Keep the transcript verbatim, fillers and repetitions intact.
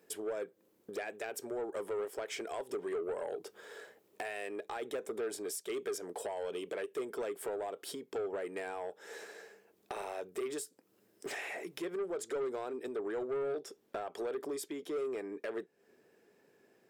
what that that's more of a reflection of the real world. And I get that there's an escapism quality, but I think, like, for a lot of people right now, uh, they just, given what's going on in the real world, uh, politically speaking, and every